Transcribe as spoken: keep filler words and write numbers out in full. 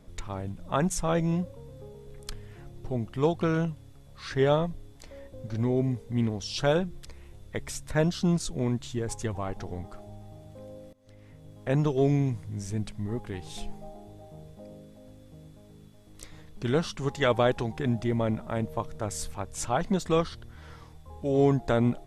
Dateien anzeigen. .local share gnome-shell extensions und hier ist die Erweiterung. Änderungen sind möglich. Gelöscht wird die Erweiterung, indem man einfach das Verzeichnis löscht und dann